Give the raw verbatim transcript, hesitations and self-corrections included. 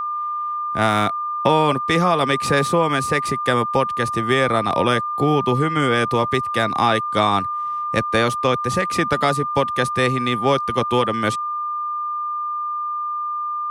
Ää, on pihalla, miksei Suomen seksikkäämmän podcastin vieraana ole kuultu hymyeetua pitkään aikaan. Että jos toitte seksin takaisin podcasteihin, niin voitteko tuoda myös